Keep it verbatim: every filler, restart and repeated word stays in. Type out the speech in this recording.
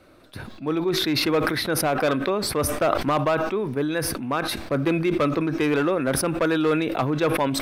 ములుగు శ్రీ శివకృష్ణ సహకారంతో స్వస్థ మా bath to wellness March పద్దెనిమిది పంతొమ్మిది తేదీలలో నర్సంపల్లిలోని అహుజా ఫార్మ్స్